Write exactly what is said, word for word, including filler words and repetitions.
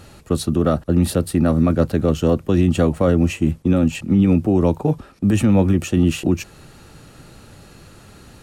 procedura administracyjna wymaga tego, że od podjęcia uchwały musi minąć minimum pół roku, byśmy mogli przenieść uczniów